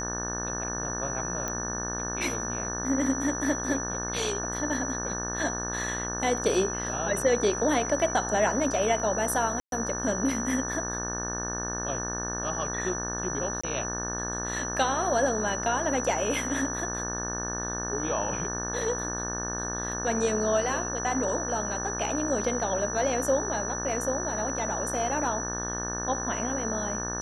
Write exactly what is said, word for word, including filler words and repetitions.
Chắc chắn là có ngắm ờ, chứng kiến được nha. À, chị hồi Đó. xưa chị cũng hay có cái tật là rảnh là chạy ra cầu Ba Son á, xong chụp hình. Ôi, nó hồi chưa chưa bị hốt xe à? Có mỗi lần mà có là phải chạy. Ui dồi. Mà nhiều người lắm, người ta đuổi một lần là tất cả những người trên cầu là phải leo xuống, mà bắt leo xuống mà đâu có cho đậu xe đó đâu. Hốt hoảng lắm em ơi.